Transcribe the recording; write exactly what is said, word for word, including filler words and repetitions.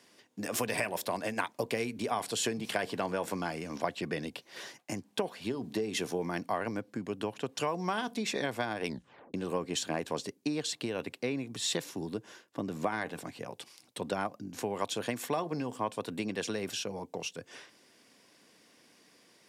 Voor de helft dan. En nou, oké, okay, die Aftersun die krijg je dan wel van mij. Een watje ben ik. En toch hielp deze voor mijn arme puberdochter traumatische ervaring. In de drogisterij was de eerste keer dat ik enig besef voelde van de waarde van geld. Tot daarvoor had ze geen flauw benul gehad wat de dingen des levens zo al kosten.